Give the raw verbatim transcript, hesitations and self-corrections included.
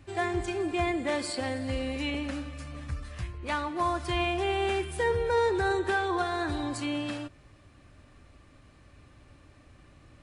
当经典的旋律让我追，怎么能够忘记？